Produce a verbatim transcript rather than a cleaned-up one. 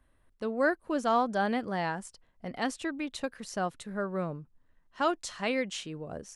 The work was all done at last, and Esther betook herself to her room. How tired she was!